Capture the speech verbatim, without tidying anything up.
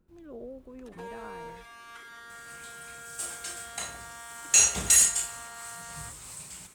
ไม่รู้กูอยู่ไม่ได้